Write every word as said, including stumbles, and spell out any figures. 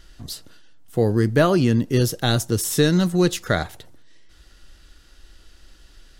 For rebellion is as the sin of witchcraft.